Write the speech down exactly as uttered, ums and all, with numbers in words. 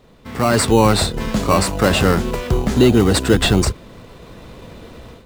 Price wars, cost pressure, legal restrictions